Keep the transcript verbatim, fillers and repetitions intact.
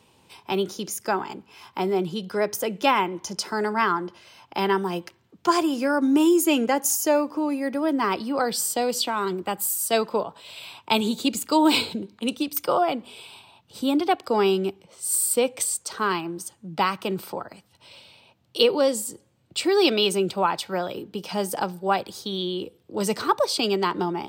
And he keeps going. And then he grips again to turn around. And I'm like, buddy, you're amazing. That's so cool you're doing that. You are so strong. That's so cool. And he keeps going and he keeps going. He ended up going six times back and forth. It was truly amazing to watch, really, because of what he was accomplishing in that moment.